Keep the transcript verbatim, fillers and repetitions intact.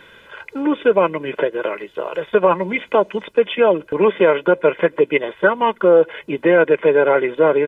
Nu se va numi federalizare, se va numi statut special. Rusia își dă perfect de bine seama că ideea de federalizare